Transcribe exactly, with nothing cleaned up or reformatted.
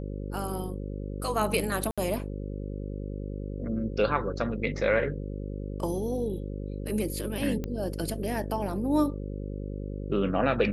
Ờ, cậu vào viện nào trong đấy đấy? Ừm, tớ học ở trong bệnh viện Chợ Rẫy. Ồ, bệnh viện Chợ Rẫy Ừ. hình như là ở trong đấy là to lắm đúng không? Ừ, nó là bệnh